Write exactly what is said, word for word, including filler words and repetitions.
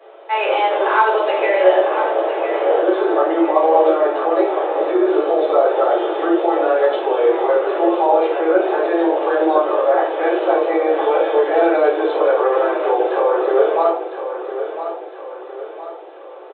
Hey, and I was able to carry this. I was able to carry this. This is our new Model nine twenty. You see, this is a full-size value, three point nine inch blade. We have the full polished pivot, titanium framework on the back, and it's titanium glass. We've anodized this one at rubberized gold color to it.